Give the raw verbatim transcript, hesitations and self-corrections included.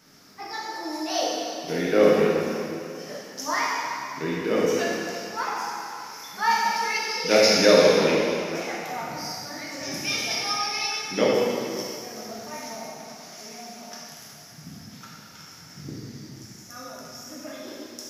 I got a cool name. No, you don't. What? No, you don't. What? What? That's yellow, honey. Is this another name? No.